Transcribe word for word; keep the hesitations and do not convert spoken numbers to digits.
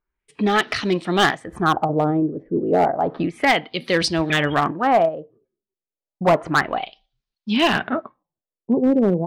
not coming from us. It's not aligned with who we are. Like you said, if there's no right or wrong way, what's my way? Yeah. What way do I want?